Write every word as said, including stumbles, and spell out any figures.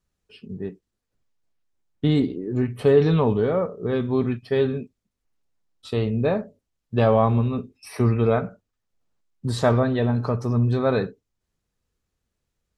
Şimdi bir ritüelin oluyor ve bu ritüelin şeyinde devamını sürdüren dışarıdan gelen katılımcılar